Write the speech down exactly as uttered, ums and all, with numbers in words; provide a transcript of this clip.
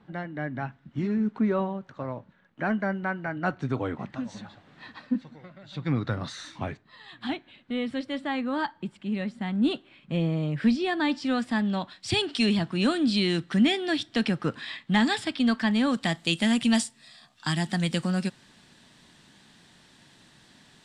だんだんだん行くよところだんだんだんだんなっていうところが良かったんですよ。そこ一生懸命歌います。はい。はい。えー、そして最後は五木ひろしさんに、えー、藤山一郎さんのせんきゅうひゃくよんじゅうきゅうねんのヒット曲長崎の鐘を歌っていただきます。改めてこの曲。